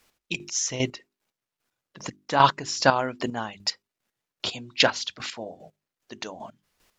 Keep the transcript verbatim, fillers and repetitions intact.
It's said that the darkest star of the night came just before the dawn.